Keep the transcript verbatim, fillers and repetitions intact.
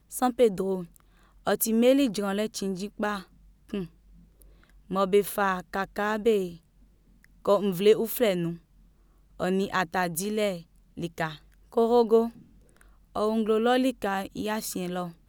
Sampaido oti méli jɔlɛ cinji kpa hum mɔbefa kakabe kɔ mvlɛ uflɛnu ɔni atadilɛ lika korogo ɔwuŋglo lɔ lika yafiɛlɔ